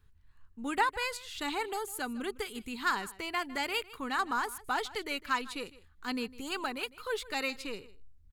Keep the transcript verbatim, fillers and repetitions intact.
Budapest શહેરનો સમૃદ્ધ ઇતિહાસ તેના દરેક ખૂણામાં સ્પષ્ટ દેખાય છે અને તે મને ખુશ કરે છે.